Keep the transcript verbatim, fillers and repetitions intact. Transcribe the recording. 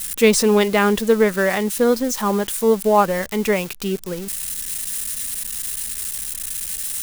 Jason went down to the river and filled his helmet full of water and drank deeply.